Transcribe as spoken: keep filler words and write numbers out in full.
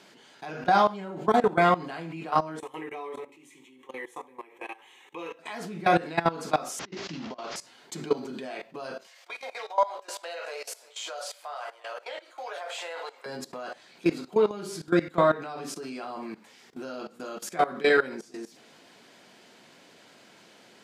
at about, you know, right around ninety dollars, one hundred dollars on T C G Player, something like that. But as we got it now, it's about sixty bucks to build the deck. But we can get along with this mana base just fine, you know. It'd be cool to have Shambling Vince, but Caves of Koilos is a great card, and obviously um, the, the Scoured Barrens is